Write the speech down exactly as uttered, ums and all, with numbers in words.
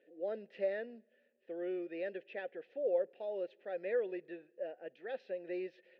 one ten through the end of chapter four, Paul is primarily de- uh, addressing these